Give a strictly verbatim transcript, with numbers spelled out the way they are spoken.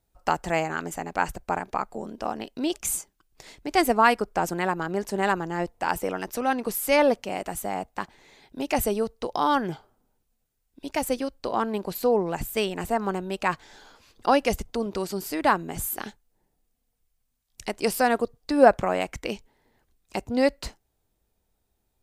ottaa treenaamisen ja päästä parempaan kuntoon, niin miksi? Miten se vaikuttaa sun elämään? Miltä sun elämä näyttää silloin? Että sulla on niinku selkeetä se, että mikä se juttu on. Mikä se juttu on niinku sulle siinä, semmoinen, mikä oikeasti tuntuu sun sydämessä. Että jos se on joku työprojekti, että nyt